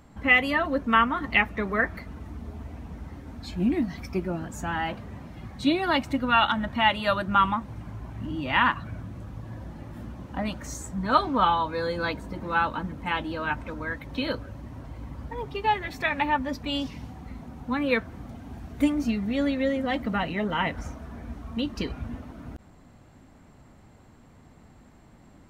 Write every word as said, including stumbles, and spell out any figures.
Patio with Mama after work. Junior likes to go outside. Junior likes to go out on the patio with Mama. Yeah. I think Snowball really likes to go out on the patio after work too. I think you guys are starting to have this be one of your things you really, really like about your lives. Me too.